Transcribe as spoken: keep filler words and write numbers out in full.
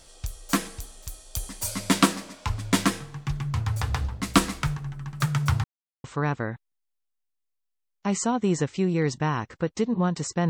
Forever. I saw these a few years back but didn't want to spend